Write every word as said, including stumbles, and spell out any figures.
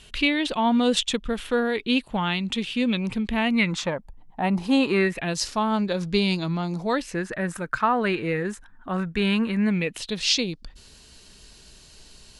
appears almost to prefer equine to human companionship, and he is as fond of being among horses as the collie is of being in the midst of sheep.